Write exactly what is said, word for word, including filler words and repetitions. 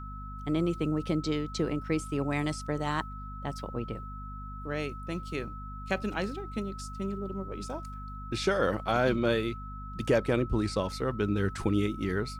And anything we can do to increase the awareness for that, that's what we do. Great. Thank you. Captain Eisner, can you continue a little more about yourself? Sure. I'm a DeKalb County police officer. I've been there twenty-eight years.